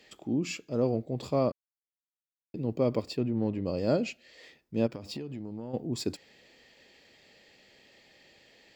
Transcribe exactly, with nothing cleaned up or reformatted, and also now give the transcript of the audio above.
se couche, alors on comptera non pas à partir du moment du mariage, mais à partir du moment où cette